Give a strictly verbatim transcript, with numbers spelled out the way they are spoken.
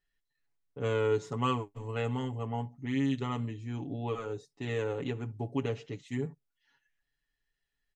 Euh, ça m'a vraiment, vraiment plu dans la mesure où euh, c'était, euh, il y avait beaucoup d'architecture.